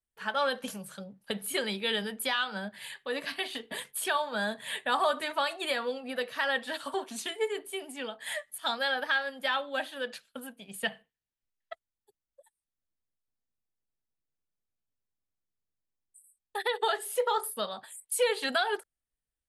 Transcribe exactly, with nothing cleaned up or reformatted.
爬到了顶层，我进了一个人的家门，我就开始敲门，然后对方一脸懵逼的开了之后，我直接就进去了，藏在了他们家卧室的桌子底下。我笑死了，确实当时